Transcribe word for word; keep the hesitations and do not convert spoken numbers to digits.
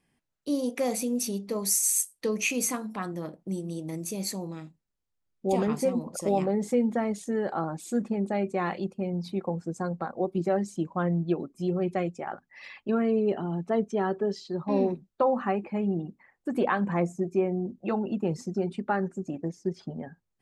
一个星期都是都去上班的，你你能接受吗？我们现就好像我这样。我们现在是呃四天在家，一天去公司上班。我比较喜欢有机会在家了，因为呃在家的时候嗯。都还可以自己安排时间，用一点时间去办自己的事情啊。